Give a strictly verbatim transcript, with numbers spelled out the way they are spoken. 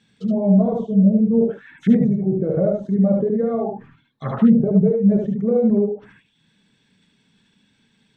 no nosso mundo físico, terrestre e material, aqui também nesse plano.